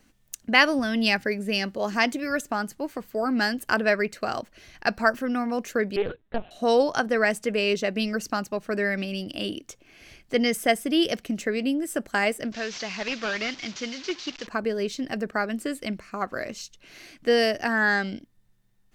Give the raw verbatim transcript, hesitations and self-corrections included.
Babylonia, for example, had to be responsible for four months out of every twelve, apart from normal tribute, the whole of the rest of Asia being responsible for the remaining eight. The necessity of contributing the supplies imposed a heavy burden intended to keep the population of the provinces impoverished. The um,